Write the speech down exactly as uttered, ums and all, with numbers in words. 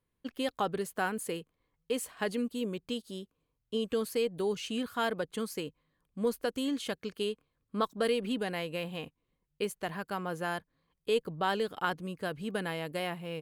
کے قبرستان سے اس حجم کی مٹی کی اینٹوں سے دو شیر خوار بچوں سے مستطیل شکل کے مقبرے بھی بنائے گئے ہیں اس طرح کا مزار ایک بالغ آدمی کا بھی بنایا گیا ہے ۔